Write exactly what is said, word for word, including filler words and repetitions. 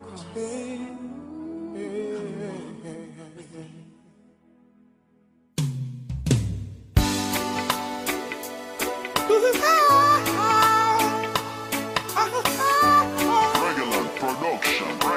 Regular production.